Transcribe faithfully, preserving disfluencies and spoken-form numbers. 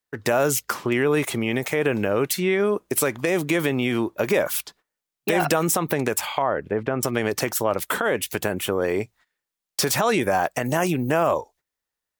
does clearly communicate a no to you, it's like they've given you a gift. They've yeah. done something that's hard. They've done something that takes a lot of courage potentially to tell you that. And now you know.